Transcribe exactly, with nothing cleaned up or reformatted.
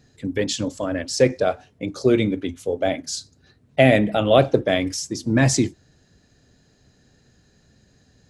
conventional finance sector, including the big four banks. And unlike the banks, this massive